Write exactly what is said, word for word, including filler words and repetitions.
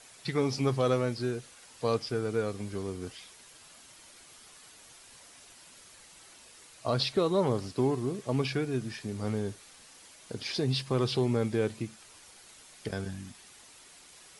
İlişki konusunda para bence bazı şeylere yardımcı olabilir. Aşkı alamaz doğru ama şöyle düşüneyim hani ya düşünsene hiç parası olmayan bir erkek yani